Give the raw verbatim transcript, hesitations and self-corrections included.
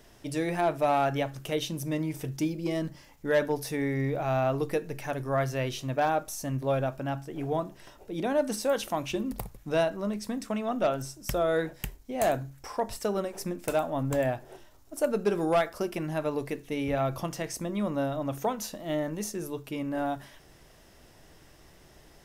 You do have uh, the applications menu for Debian. You're able to uh, look at the categorization of apps and load up an app that you want, but you don't have the search function that Linux Mint twenty-one does. So yeah, props to Linux Mint for that one there. Let's have a bit of a right click and have a look at the uh, context menu on the on the front, and this is looking uh,